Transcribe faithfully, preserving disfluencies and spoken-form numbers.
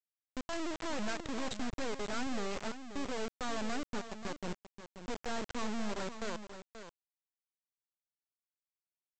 Not to wish me good, and I knew, I knew they follow my purpose with him. Did God call him away first?